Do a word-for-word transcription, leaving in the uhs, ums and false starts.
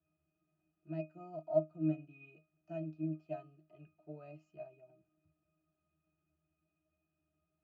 Michael Olcomendy, Tan Kim Tian and Koeh Sia Yong